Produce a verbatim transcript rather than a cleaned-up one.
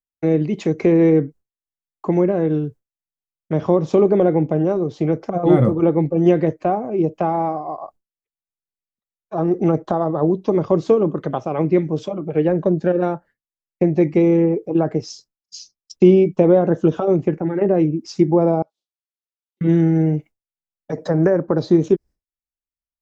El dicho es que, ¿cómo era? El mejor solo que mal acompañado. Si no estás a gusto con Claro, la compañía que está y está, no estaba a gusto, mejor solo, porque pasará un tiempo solo, pero ya encontrarás gente que, en la que s- s- sí te veas reflejado en cierta manera y sí puedas mm, extender, por así decirlo.